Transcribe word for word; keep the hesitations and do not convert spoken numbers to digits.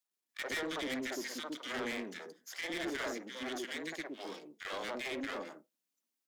Fai un'esperienza sia sotto la mente, scrivi le frasi più velocemente che puoi, provati e prova.